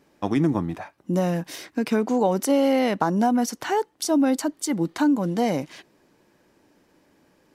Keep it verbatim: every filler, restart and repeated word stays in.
하고 있는 겁니다. 네, 그러니까 결국 어제 만남에서 타협점을 찾지 못한 건데